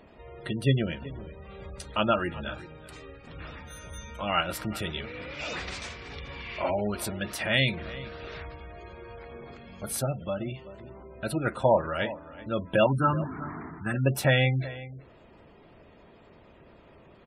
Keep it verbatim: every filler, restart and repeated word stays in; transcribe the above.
Continuing. I'm not reading that. Alright, let's continue. Oh, it's a Metang. What's up, buddy? That's what they're called, right? No, Beldum, then Metang.